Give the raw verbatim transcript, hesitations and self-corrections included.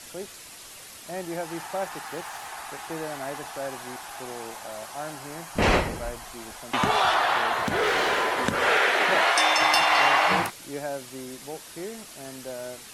Sweet. And you have these plastic bits that fit on either side of each little uh, arm here. Provide you with some. You have the bolts here, and uh,